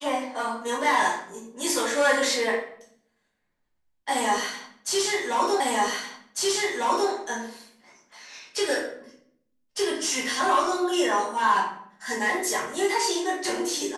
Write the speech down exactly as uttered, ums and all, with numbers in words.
嘿，哦，明白了，你你所说的就是，哎呀，其实劳动，哎呀，其实劳动，嗯、呃，这个这个只谈劳动力的话很难讲，因为它是一个整体的。